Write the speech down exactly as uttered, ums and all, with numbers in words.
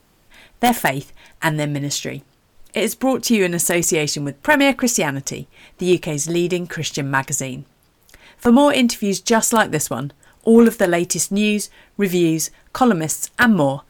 their faith and their ministry. It is brought to you in association with Premier Christianity, the U K's leading Christian magazine. For more interviews just like this one, all of the latest news, reviews, columnists and more,